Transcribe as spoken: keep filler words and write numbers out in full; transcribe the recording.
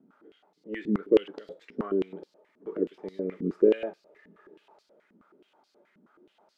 using the photographs to try and put everything in that was there.